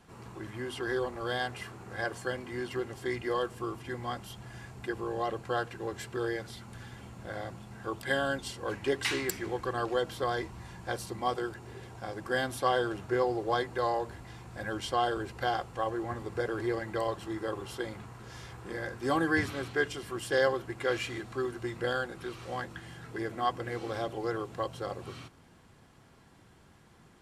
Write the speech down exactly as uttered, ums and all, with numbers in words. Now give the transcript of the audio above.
We've used her here on the ranch. I had a friend use her in the feed yard for a few months, give her a lot of practical experience. Uh, her parents are Dixie. If you look on our website, that's the mother. Uh, the grandsire is Bill, the white dog, and her sire is Pap, probably one of the better healing dogs we've ever seen. Yeah, the only reason this bitch is for sale is because she had proved to be barren at this point. We have not been able to have a litter of pups out of her.